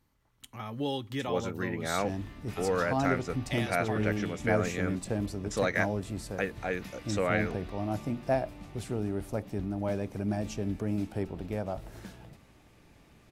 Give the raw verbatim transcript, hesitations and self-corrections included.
Uh, we'll get all wasn't of reading those. out, or at times the pass protection was failing him. In terms of the so technology like I, set I, I, so I, people, and I think that was really reflected in the way they could imagine bringing people together.